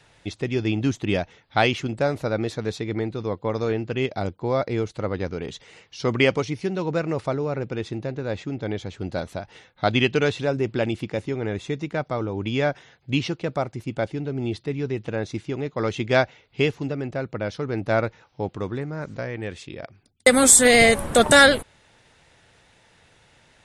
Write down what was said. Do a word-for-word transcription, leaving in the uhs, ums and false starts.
Ministerio de Industria, hai xuntanza da mesa de seguimento do acordo entre Alcoa e os traballadores. Sobre a posición do Goberno falou a representante da Xunta nesa xuntanza. A directora xeral de Planificación Enerxética, Paula Uría, dixo que a participación do Ministerio de Transición Ecolóxica é fundamental para solventar o problema da enerxía. Temos eh, total